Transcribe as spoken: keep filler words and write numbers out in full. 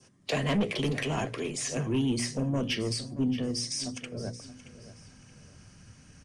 Dynamic link libraries are reused for modules on Windows software.